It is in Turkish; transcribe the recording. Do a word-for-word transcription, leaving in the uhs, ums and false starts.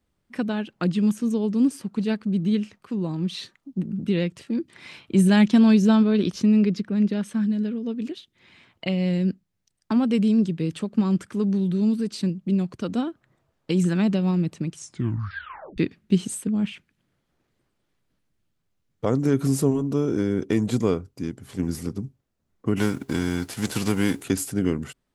Kadar acımasız olduğunu sokacak bir dil kullanmış d direkt film. İzlerken o yüzden böyle içinin gıcıklanacağı sahneler olabilir. Emm, ama dediğim gibi çok mantıklı bulduğumuz için bir noktada, eee, izlemeye devam etmek istiyoruz. Bir bir hissi var. Ben de yakın zamanda e, Angela diye bir film izledim. Böyle e, Twitter'da bir kestini görmüştüm.